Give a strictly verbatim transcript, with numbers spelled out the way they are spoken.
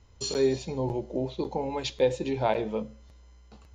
Ouça esse novo curso com uma espécie de raiva.